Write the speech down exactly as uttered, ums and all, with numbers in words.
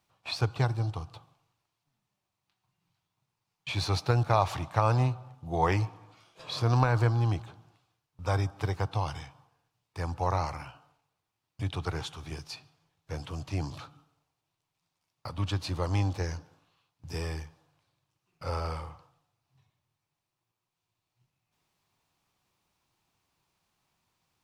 și să pierdem tot. Și să stăm ca africanii, goi, și să nu mai avem nimic. Dar e trecătoare, temporară, de tot restul vieții, pentru un timp. Aduceți-vă aminte de uh,